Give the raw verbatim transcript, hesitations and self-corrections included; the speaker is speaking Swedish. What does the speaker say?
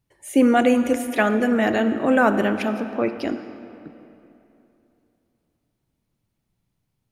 Simmade in till stranden med den och lade den framför pojken.